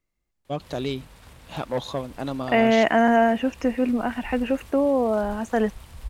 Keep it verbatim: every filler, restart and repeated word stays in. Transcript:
اتفرجت عليه مؤخرا. انا ما آه ش... انا شفت فيلم، اخر حاجه شفته آه، عسل اسود.